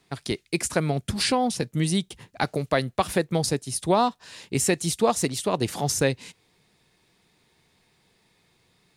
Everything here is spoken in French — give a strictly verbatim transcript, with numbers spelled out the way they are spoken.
qui est extrêmement touchant. Cette musique accompagne parfaitement cette histoire. Et cette histoire, c'est l'histoire des Français.